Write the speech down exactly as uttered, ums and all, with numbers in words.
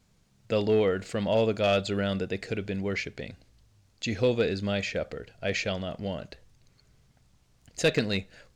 the Lord from all the gods around that they could have been worshiping. Jehovah is my shepherd, I shall not want. Secondly,